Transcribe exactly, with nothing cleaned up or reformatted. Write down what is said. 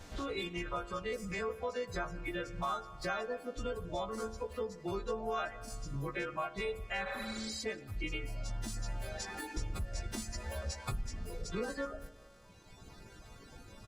তো এই নির্বাচনে মেয়র পদে জাহাঙ্গীরের মা জায়দা খাতুনের মনোনয়নপত্র বৈধ হওয়ায় ভোটের মাঠে এখন নিচ্ছেন তিনি। দুই হাজার